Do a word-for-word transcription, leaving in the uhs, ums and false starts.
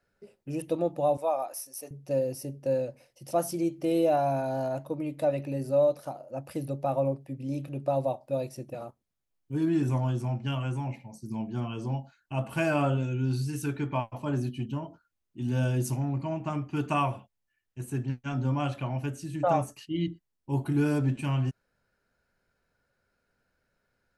justement pour avoir c- cette, euh, cette, euh, cette facilité à communiquer avec les autres, à- la prise de parole en public, ne pas avoir peur, et cetera. Oui, oui, ils ont, ils ont bien raison, je pense, ils ont bien raison. Après, euh, le, le souci, c'est que parfois, les étudiants, ils, euh, ils se rendent compte un peu tard. Et c'est bien dommage, car en fait, si tu Ah, t'inscris au club et tu invites